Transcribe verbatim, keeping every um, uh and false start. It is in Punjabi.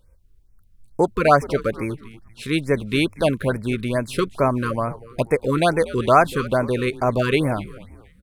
ਉਪ ਰਾਸ਼ਟਰਪਤੀ ਸ਼੍ਰੀ ਜਗਦੀਪ ਧਨਖੜ ਜੀ ਦੀਆਂ ਸ਼ੁਭਕਾਮਨਾਵਾਂ ਅਤੇ ਉਨ੍ਹਾਂ ਦੇ ਉਦਾਰ ਸ਼ਬਦਾਂ ਦੇ ਲਈ ਆਭਾਰੀ ਹਾਂ।